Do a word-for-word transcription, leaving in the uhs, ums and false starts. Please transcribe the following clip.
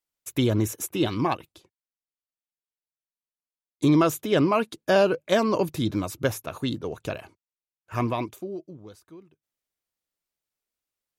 Stenis Stenmark. Ingemar Stenmark är en av tidernas bästa skidåkare. Han vann två O S-guld.